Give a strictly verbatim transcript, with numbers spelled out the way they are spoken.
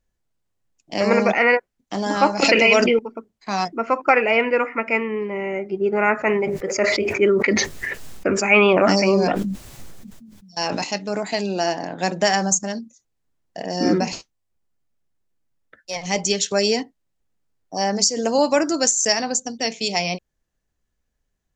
طب انا ب... آه، انا انا بخطط بحب الايام برضه. دي وبفكر بفكر الايام دي اروح مكان آه، جديد، وانا عارفه انك بتسافري كتير وكده. تنصحيني اروح فين بقى؟ ايوه، بحب اروح الغردقه مثلا. آه، مم. بحب يعني هاديه شويه. آه، مش اللي هو برضه، بس انا بستمتع فيها يعني.